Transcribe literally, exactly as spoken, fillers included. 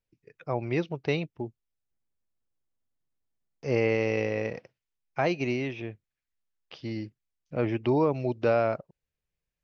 ao mesmo tempo, é, a igreja que ajudou a mudar